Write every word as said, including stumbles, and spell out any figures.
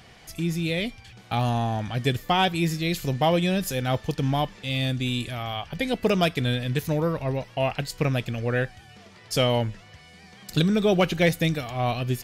It's easy A. Um, I did five easy J's for the Baba units, and I'll put them up in the. Uh, I think I'll put them like in a, in a different order, or, or I just put them like in order. So let me know what you guys think uh, of these